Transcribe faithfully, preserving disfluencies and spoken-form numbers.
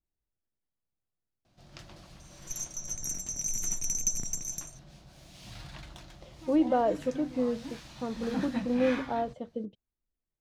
Oui, bah, surtout que, c'est- enfin, pour le coup, tout le monde a certaines